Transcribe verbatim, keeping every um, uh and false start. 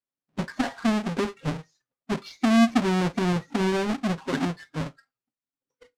except for the bookcase, which seemed to be missing a single important book.